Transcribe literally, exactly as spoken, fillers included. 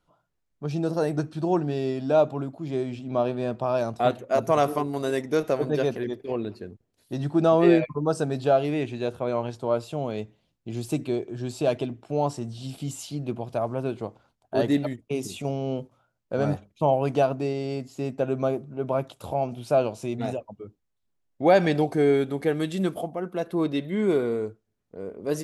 Moi, j'ai une autre anecdote plus drôle, mais là, pour le coup, j'ai, il m'est arrivé un pareil, un truc. Att- Attends la fin de mon anecdote avant de dire T'inquiète, qu'elle est plus t'inquiète. drôle, la tienne. Et du coup, non, oui, Mais, oui, moi, ça m'est déjà arrivé. J'ai déjà travaillé en restauration et, et je sais que je sais à quel point c'est difficile de porter un plateau, tu vois. Au Avec la début. pression, euh, même Ouais. sans regarder, tu sais, t'as le, ma- le bras qui tremble, tout ça, genre, c'est Ouais. bizarre un peu. Ouais, mais donc, euh, donc elle me dit ne prends pas le plateau au début. euh, euh, vas-y.